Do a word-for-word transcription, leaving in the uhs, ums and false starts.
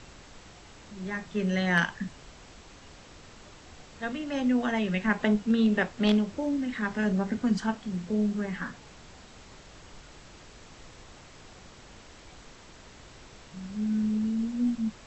อยากกินเลยอะแล้วมีเมนูอะไรอยู่ไหมคะเป็นมีแบบเมนูกุ้งไหมคะเพิ่นว่าเป็นคนชอบกินกุ้งด้วยค่ะอืม